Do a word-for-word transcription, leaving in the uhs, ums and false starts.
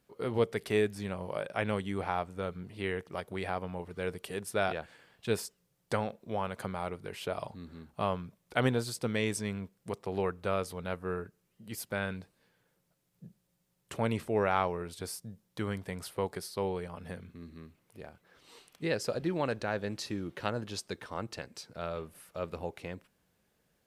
with the kids, you know, I, I know you have them here, like we have them over there, the kids that yeah. just don't want to come out of their shell. Mm-hmm. Um, I mean, it's just amazing what the Lord does whenever you spend twenty-four hours just doing things focused solely on him. Mm-hmm. Yeah. Yeah. So I do want to dive into kind of just the content of, of the whole camp